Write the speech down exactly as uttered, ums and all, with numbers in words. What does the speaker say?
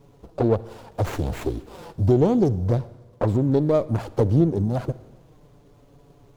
القوة السياسية. دلالة ده اظننا محتاجين ان احنا